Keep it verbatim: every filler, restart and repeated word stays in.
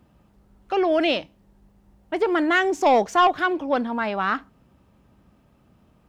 ก็รู้นี่แล้วจะมานั่งโศกเศร้าข้ามครวญทำไมวะ